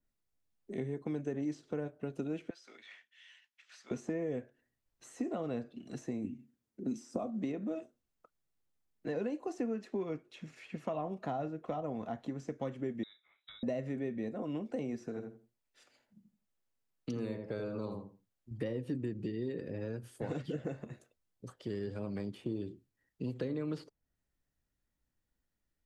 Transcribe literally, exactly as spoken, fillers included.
Eu recomendaria isso para para todas as pessoas. Tipo, se você se não, né, assim, só beba. Eu nem consigo, tipo, te, te falar um caso que, ah, não, aqui você pode beber, deve beber. Não, não tem isso, né? É, cara, não. Deve beber é forte, porque realmente não tem nenhuma